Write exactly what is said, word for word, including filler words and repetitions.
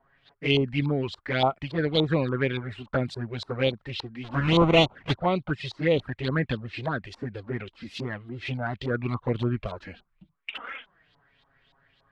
e di Mosca. Ti chiedo quali sono le vere risultanze di questo vertice di Ginevra e quanto ci si è effettivamente avvicinati, se davvero ci si è avvicinati ad un accordo di pace.